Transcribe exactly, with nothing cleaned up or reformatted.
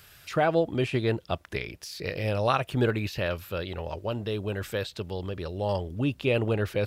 Travel Michigan updates. And a lot of communities have, uh, you know, a one-day winter festival, maybe a long weekend winter festival.